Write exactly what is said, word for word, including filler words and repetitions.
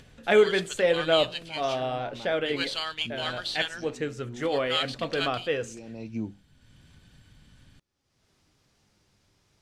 I would have been standing up, uh, shouting uh, expletives of joy and pumping my fist.